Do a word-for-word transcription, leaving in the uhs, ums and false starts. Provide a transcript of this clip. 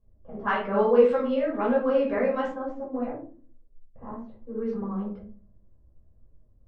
Can't I go away from here, run away, bury myself somewhere? Passed through his mind.